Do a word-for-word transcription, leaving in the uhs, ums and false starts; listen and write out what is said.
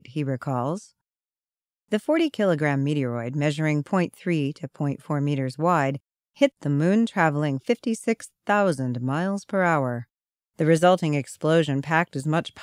he recalls. The forty kilogram meteoroid, measuring zero point three to zero point four meters wide, hit the moon traveling fifty-six thousand miles per hour. The resulting explosion packed as much